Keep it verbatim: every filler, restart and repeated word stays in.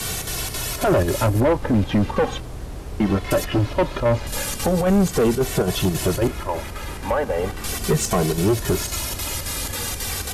Hello and welcome to Cross Reflection Podcast for Wednesday the thirteenth of April. My name is Simon Lucas.